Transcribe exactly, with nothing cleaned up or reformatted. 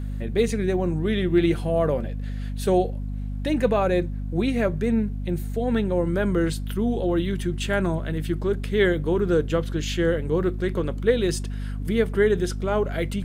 And basically, they went really, really hard on it. So think about it. We have been informing our members through our YouTube channel, and if you click here, go to the JobSkills share and go to click on the playlist, we have created this cloud I T